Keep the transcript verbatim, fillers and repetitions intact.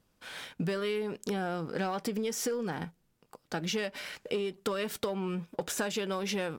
byly relativně silné. Takže i to je v tom obsaženo, že